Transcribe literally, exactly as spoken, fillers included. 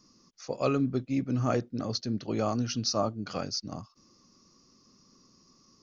Vor allem Begebenheiten aus dem trojanischen Sagenkreis nach.